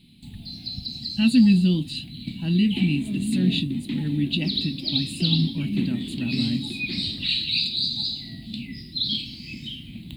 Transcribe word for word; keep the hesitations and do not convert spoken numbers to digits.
As a result, Halivni's assertions were rejected by some Orthodox rabbis.